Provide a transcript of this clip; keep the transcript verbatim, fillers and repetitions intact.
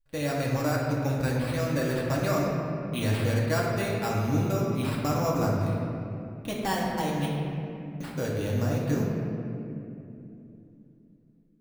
eh, a mejorar tu comprensión del español y acercarte al mundo hispanohablante. ¿Qué tal, Jaime? Estoy bien, ¿y tú?